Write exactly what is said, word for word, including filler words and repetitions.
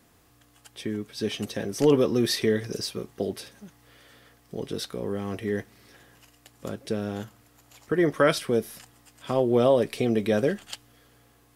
to position ten. It's a little bit loose here. This bolt will just go around here. But uh, pretty impressed with how well it came together.